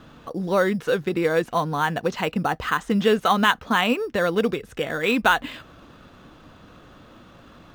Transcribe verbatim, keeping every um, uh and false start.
loads of videos online that were taken by passengers on that plane. They're a little bit scary, but